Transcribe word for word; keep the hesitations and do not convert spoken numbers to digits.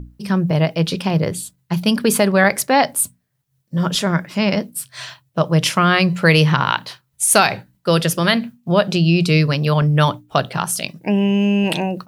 become better educators. I think we said we're experts. Not sure it hurts, but we're trying pretty hard. So, gorgeous woman, what do you do when you're not podcasting? Mm,